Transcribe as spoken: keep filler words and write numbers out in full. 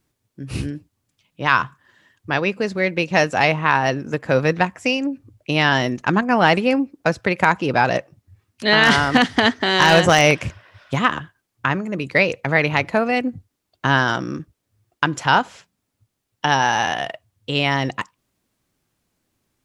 Mm-hmm. Yeah. My week was weird because I had the COVID vaccine, and I'm not going to lie to you, I was pretty cocky about it. Um, I was like, yeah, I'm going to be great. I've already had COVID. Um, I'm tough. Uh, and I,